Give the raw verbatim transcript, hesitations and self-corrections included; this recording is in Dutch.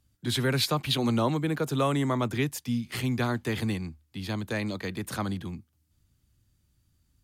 Dus er werden stapjes ondernomen binnen Catalonië, maar Madrid die ging daar tegenin. Die zei meteen, oké, okay, dit gaan we niet doen.